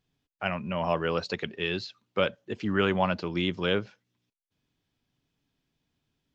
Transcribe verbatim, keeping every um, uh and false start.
I don't know how realistic it is, but if he really wanted to leave LIV,